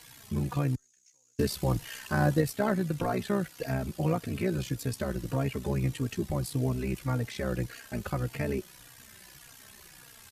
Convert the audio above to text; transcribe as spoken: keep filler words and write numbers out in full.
Mooncoin this one. Uh, they started the brighter, um, O'Loughlin Gales, I should say, started the brighter, going into a two points to one lead from Alex Sheridan and Conor Kelly.